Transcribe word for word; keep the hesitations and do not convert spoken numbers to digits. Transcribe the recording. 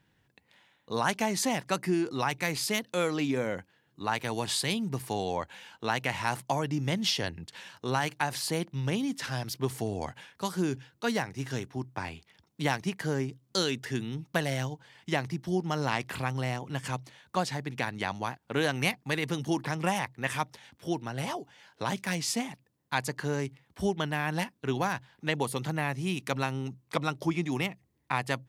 like I said ก็คือ like I said earlier like I was saying before like I have already mentioned like I've said many times before ก็คือก็อย่างที่เคยพูดไปอย่างที่เคยเอ่ยถึงไปแล้วอย่างที่พูดมาหลายครั้งแล้วนะครับก็ใช้เป็นการย้ำว่าเรื่องนี้ไม่ได้เพิ่งพูดครั้งแรกนะครับพูดมาแล้ว like I said อาจจะเคยพูดมานานแล้วหรือว่าในบทสนทนาที่กำลังกำลังคุยกันอยู่เนี่ยอาจจะ